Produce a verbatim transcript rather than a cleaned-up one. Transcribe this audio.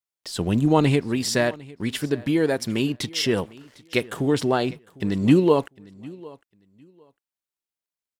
So when you want to hit reset, reach for the beer that's made to chill. Get Coors Light in the new look